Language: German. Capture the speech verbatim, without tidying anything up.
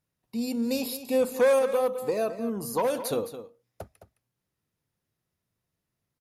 die nicht gefördert werden sollte.